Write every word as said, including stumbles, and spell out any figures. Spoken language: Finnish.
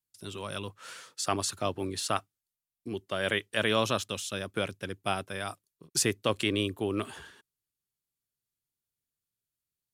suojelu samassa kaupungissa, mutta eri, eri osastossa ja pyöritteli päätä. Ja sitten toki niin kuin